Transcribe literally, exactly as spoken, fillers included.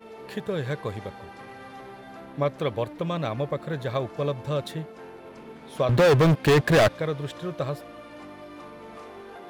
ଦୁଃଖିତ ଏହା କହିବାକୁ, ମାତ୍ର ବର୍ତ୍ତମାନ ଆମ ପାଖରେ ଯାହା ଉପଲବ୍ଧ ଅଛି, ସ୍ୱାଦ ଏବଂ କେକ୍‌ରେ ଆକାର ଦୃଷ୍ଟିରୁ ତାହା